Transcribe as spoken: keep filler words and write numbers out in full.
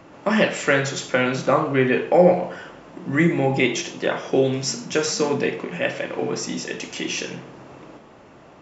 I had friends whose parents downgraded or remortgaged their homes just so they could have an overseas education